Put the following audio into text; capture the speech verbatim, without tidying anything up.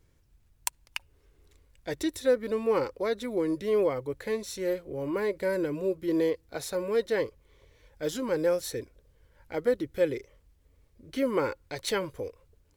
Atitire binom a wɔagye wɔn din wɔ agokansie wɔ ɔman Ghana mu bi ne Asamoah Gyan, Azumah Nelson, Abedi Pele, Gima Acheampong,